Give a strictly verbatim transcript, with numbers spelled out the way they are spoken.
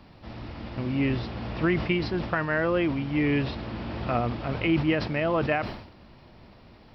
And we used three pieces primarily. We used um, an A B S male adapter.